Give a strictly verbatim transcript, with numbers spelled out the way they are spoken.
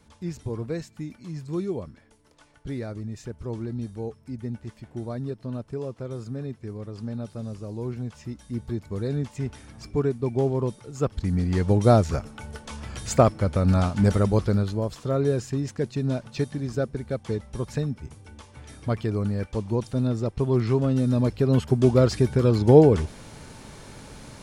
Избор-Вести издвојуваме. Пријавени се проблеми во идентификувањето на телата разменити во размената на заложници и притвореници според договорот за примирие во Газа. Стапката на невработеност во Австралија се искачи на четири запирка пет проценти. Македонија е подготвена за продолжување на македонско-бугарските разговори